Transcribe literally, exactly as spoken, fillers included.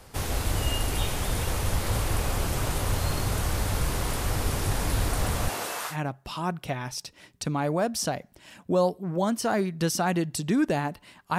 Add a podcast to my website. Well, once I decided to do that, I